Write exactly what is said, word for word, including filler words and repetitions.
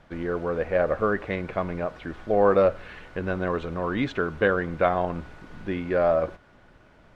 The year where they had a hurricane coming up through Florida, and then there was a nor'easter bearing down the uh,